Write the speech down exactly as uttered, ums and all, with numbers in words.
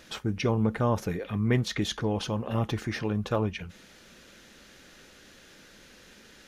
with John McCarthy and Minsky's course on artificial intelligence.